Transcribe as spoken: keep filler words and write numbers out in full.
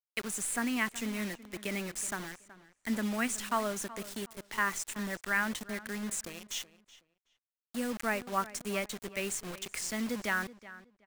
It was a sunny afternoon at the beginning of summer, and the moist hollows of the heath had passed from their brown to their green stage. Theo Bright walked to the edge of the basin which extended down